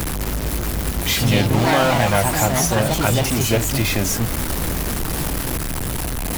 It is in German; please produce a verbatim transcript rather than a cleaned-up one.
Ich mir nur mal einer Katze antiseptisches